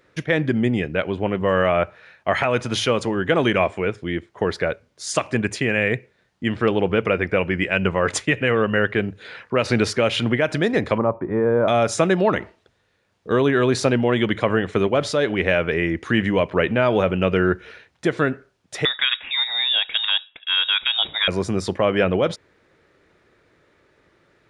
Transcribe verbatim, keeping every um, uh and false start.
Japan Dominion. That was one of our uh, our highlights of the show. That's what we were going to lead off with. We, of course, got sucked into T N A even for a little bit, but I think that'll be the end of our T N A or American wrestling discussion. We got Dominion coming up uh, Sunday morning. Early, early Sunday morning. You'll be covering it for the website. We have a preview up right now. We'll have another different take. Listen, this will probably be on the website.